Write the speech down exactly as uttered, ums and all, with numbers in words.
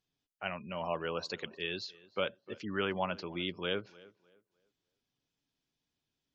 I don't know how realistic it is, but if you really wanted to leave, live,